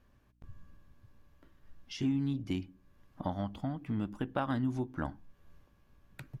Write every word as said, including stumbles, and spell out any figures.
J'ai une idée. En rentrant, tu me prépares un nouveau plan.